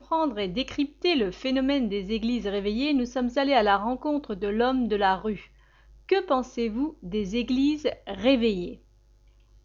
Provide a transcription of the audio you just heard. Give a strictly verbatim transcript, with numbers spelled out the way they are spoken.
comprendre et décrypter le phénomène des églises réveillées, nous sommes allés à la rencontre de l'homme de la rue. Que pensez-vous des églises réveillées ?